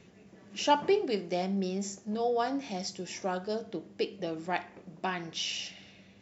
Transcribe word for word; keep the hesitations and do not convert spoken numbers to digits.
Shopping with them means no one has to struggle to pick the right bunch